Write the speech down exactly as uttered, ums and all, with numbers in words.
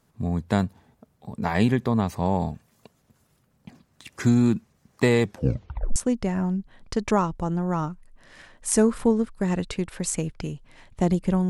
뭐 일단 나이를 떠나서 그때 down to drop on the rock, so full of gratitude for safety that he could only